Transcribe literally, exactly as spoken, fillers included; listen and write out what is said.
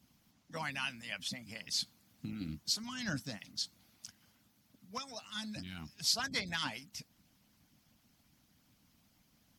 going on in the Epstein case. Hmm. Some minor things. Well, on yeah. Sunday night,